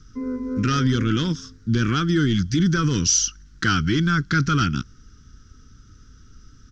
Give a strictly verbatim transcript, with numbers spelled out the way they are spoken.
Radio Reloj de Radio Il Tir de dos, cadena catalana.